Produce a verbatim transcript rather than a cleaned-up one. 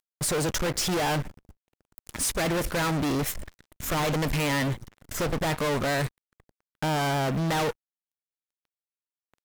So it was a tortilla spread with ground beef, fried in the pan, flip it back over, uh, melt